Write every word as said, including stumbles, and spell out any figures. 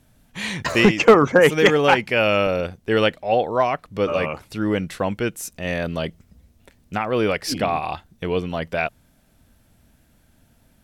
They, Correct. So they were like uh, they were like alt rock, but uh, like threw in trumpets and like not really like ska. It wasn't like that.